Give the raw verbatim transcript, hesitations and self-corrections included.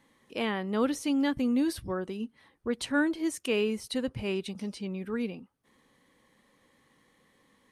and, noticing nothing newsworthy, returned his gaze to the page and continued reading.